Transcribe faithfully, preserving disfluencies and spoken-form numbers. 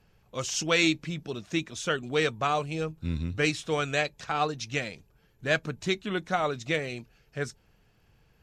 or swayed people to think a certain way about him mm-hmm. based on that college game. That particular college game has